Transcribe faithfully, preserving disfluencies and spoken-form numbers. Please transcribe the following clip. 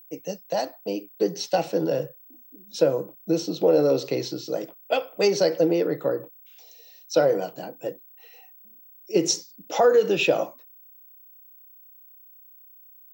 that, that make good stuff in the, so this is one of those cases like, oh, wait a sec, let me hit record. Sorry about that, but it's part of the show.